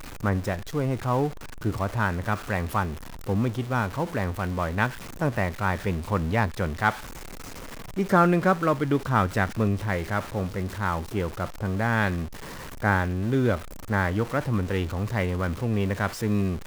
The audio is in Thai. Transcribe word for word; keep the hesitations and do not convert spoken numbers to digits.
มันจะช่วยให้เขาคือขอทานนะครับแปรงฟันผมไม่คิดว่าเขาแปรงฟันบ่อยนักตั้งแต่กลายเป็นคนยากจนครับอีกข่าวหนึ่งครับเราไปดูข่าวจากเมืองไทยครับคงเป็นข่าวเกี่ยวกับทางด้านการเลือกนายกรัฐมนตรีของไทยในวันพรุ่งนี้นะครับซึ่ง